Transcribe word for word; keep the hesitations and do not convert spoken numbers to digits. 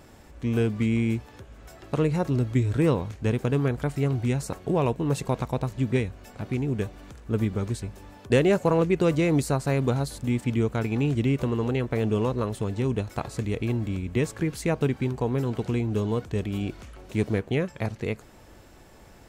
lebih terlihat lebih real daripada Minecraft yang biasa. Walaupun masih kotak-kotak juga ya, tapi ini udah lebih bagus sih. Dan ya kurang lebih itu aja yang bisa saya bahas di video kali ini. Jadi teman-teman yang pengen download langsung aja udah tak sediain di deskripsi atau di pin komen untuk link download dari Cube Map-nya R T X